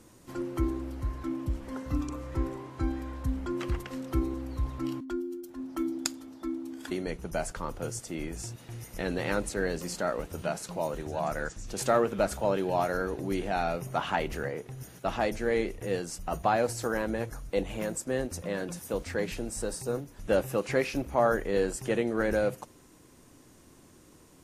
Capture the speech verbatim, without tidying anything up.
You make the best compost teas? And the answer is you start with the best quality water. To start with the best quality water, we have the Hydrate. The Hydrate is a bioceramic enhancement and filtration system. The filtration part is getting rid of